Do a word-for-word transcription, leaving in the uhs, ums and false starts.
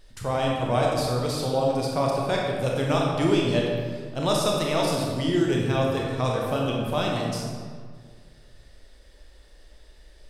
try and provide the service so long as it's cost effective, that they're not doing it unless something else is weird in how, they, how they're funded and financed.